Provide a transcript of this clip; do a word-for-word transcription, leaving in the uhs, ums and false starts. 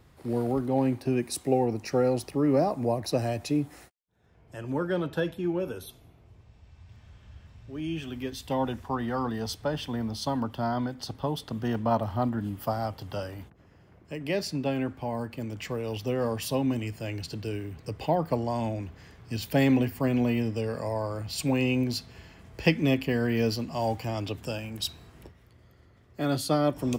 where we're going to explore the trails throughout Waxahachie, and we're going to take you with us. We usually get started pretty early, especially in the summertime. It's supposed to be about one hundred five today. At Getzendaner Park and the trails, there are so many things to do. The park alone is family friendly. There are swings, picnic areas, and all kinds of things. And aside from the